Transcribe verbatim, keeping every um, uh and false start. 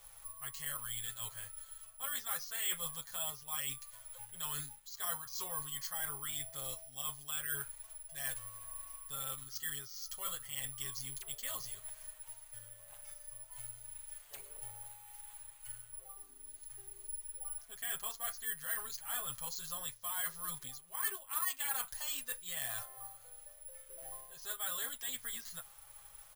I can't read it. Okay. The only reason I saved was because, like, you know, in Skyward Sword, when you try to read the love letter that the mysterious toilet hand gives you, it kills you. Okay, the post box near Dragon Roost Island. Postage is only five rupees. Why do I gotta pay the... Yeah. It said by Larry, thank you for using the...